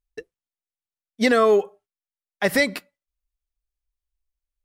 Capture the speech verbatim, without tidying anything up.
you know, I think